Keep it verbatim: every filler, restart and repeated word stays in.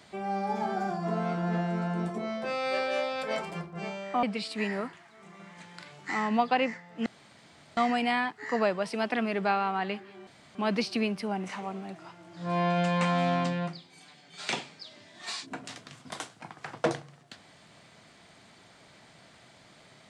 दृष्टिबिन हो म करिब नौ महिनाको भएपछि मात्र मेरो बाबा आमाले म दृष्टिबिन छु भन्ने थाहा पाउनुभएको।